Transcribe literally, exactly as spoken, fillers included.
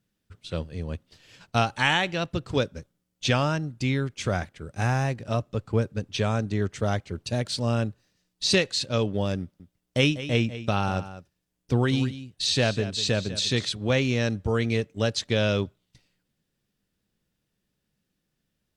So anyway, uh, Ag Up Equipment, John Deere Tractor, Ag Up Equipment, John Deere Tractor, text line six oh one, eight eight five, three seven seven six. Weigh in, bring it, let's go.